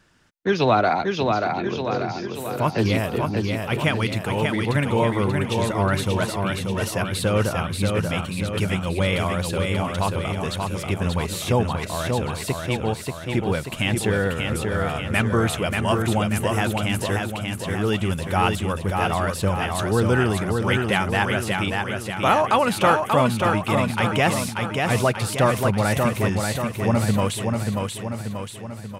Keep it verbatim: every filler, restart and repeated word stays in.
There's a lot of. There's a lot of. There's a lot of. There's a lot of. Fuck yeah, fuck yeah! I can't wait to go over. We're gonna go over. We're gonna go over R S O in this episode. He's been making. He's giving away R S O. We don't talk about this. He's giving away so much R S O to sick people, people who have cancer, cancer members who have loved ones that have cancer. Have cancer. Really doing the God's work with that R S O. So we're literally gonna break down that recipe. But I want to start from the beginning. I guess. I guess I'd like to start from what I think is one of the most. One of the most. One of the most. One of the most.